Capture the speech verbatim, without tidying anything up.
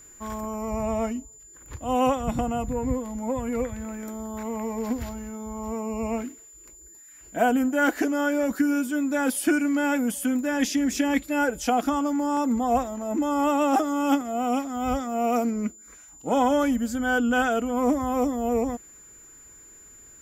Ay, ah Anadolu'm oy oy oy oy oy. Elinde kına yok, yüzünde sürme, üstünde şimşekler çakalım aman aman. Oy bizim eller oy.